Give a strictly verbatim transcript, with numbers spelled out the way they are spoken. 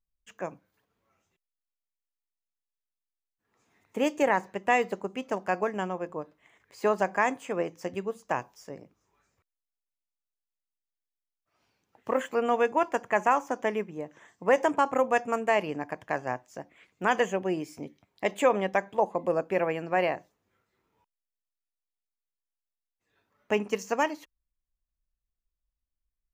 Третий раз пытаюсь закупить алкоголь на Новый год. Все заканчивается дегустацией. В прошлый Новый год отказался от оливье. В этом попробуй от мандаринок отказаться. Надо же выяснить, от чего мне так плохо было первого января. Поинтересовались?